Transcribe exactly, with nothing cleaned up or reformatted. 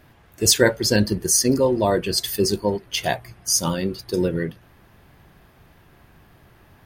This represented the single largest physical check signed delivered.